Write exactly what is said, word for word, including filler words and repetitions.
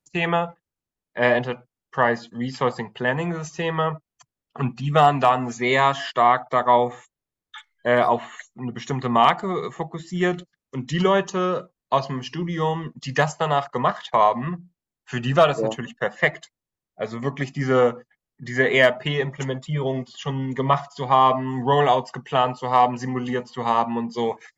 Systeme, äh, Enterprise Resourcing Planning Systeme, und die waren dann sehr stark darauf, äh, auf eine bestimmte Marke fokussiert, und die Leute aus dem Studium, die das danach gemacht haben, für die war das ja. natürlich perfekt. Also wirklich diese diese E R P-Implementierung schon gemacht zu haben, Rollouts geplant zu haben, simuliert zu haben und so.